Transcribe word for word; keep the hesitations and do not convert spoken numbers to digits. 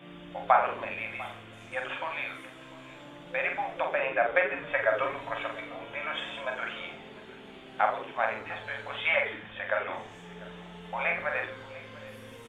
ο Παύλος Μελίδης για το σχολείο του. Περίπου το πενήντα πέντε τοις εκατό του προσωπικού δήλωσε συμμετοχή. Από τους μαθητές το είκοσι έξι τοις εκατό. Πολύ εκπαιδευτικό.